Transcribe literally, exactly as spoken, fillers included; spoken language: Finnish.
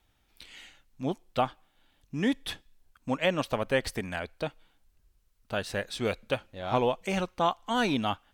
Mutta nyt mun ennustava tekstinnäyttö, tai se syöttö, Jaa. haluaa ehdottaa aina